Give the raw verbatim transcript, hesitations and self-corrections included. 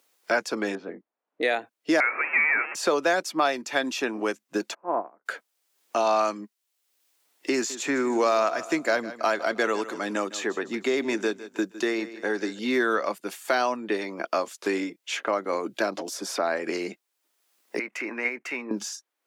That's amazing. Yeah. Yeah. So that's my intention with the talk, um, is to, uh, I think I'm, I, I better look at my notes here, but you gave me the, the date or the year of the founding of the Chicago Dental Society, eighteen, eighteen